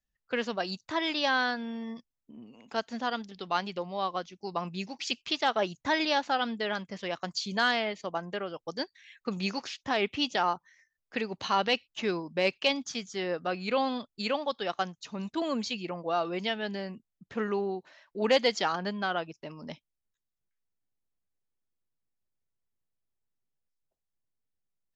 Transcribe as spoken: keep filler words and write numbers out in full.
그래서 막 이탈리안 같은 사람들도 많이 넘어와가지고 막 미국식 피자가 이탈리아 사람들한테서 약간 진화해서 만들어졌거든? 그 미국 스타일 피자, 그리고 바베큐, 맥앤치즈, 막 이런, 이런 것도 약간 전통 음식 이런 거야. 왜냐면은 별로 오래되지 않은 나라기 때문에.